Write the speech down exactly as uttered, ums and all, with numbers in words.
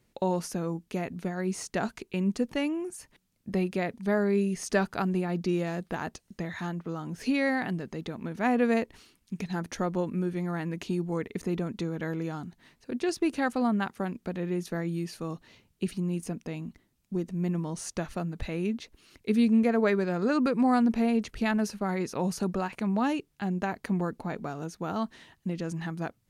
also get very stuck into things. They get very stuck on the idea that their hand belongs here and that they don't move out of it. You can have trouble moving around the keyboard if they don't do it early on. So just be careful on that front, but it is very useful if you need something with minimal stuff on the page. If you can get away with a little bit more on the page, Piano Safari is also black and white, and that can work quite well as well. And it doesn't have that